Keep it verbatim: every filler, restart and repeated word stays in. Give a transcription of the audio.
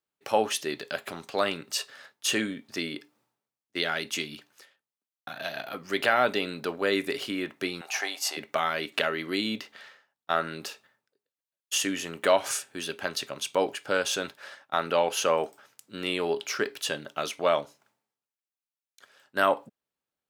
posted a complaint to the the I G uh, regarding the way that he had been treated by Gary Reid and Susan Gough, who's a Pentagon spokesperson, and also Neil Tripton as well. Now,